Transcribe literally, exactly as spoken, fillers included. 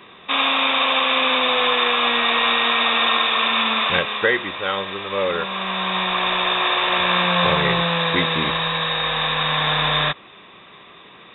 That scrapey sounds in the motor. I mean, squeaky.